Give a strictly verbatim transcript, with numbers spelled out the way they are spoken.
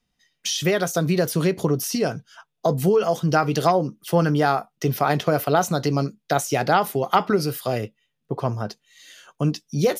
schwer, das dann wieder zu reproduzieren. Obwohl auch ein David Raum vor einem Jahr den Verein teuer verlassen hat, den man das Jahr davor ablösefrei bekommen hat. Und jetzt